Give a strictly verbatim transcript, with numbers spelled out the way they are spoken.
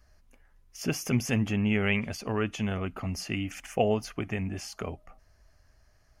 Systems engineering as originally conceived falls within this scope.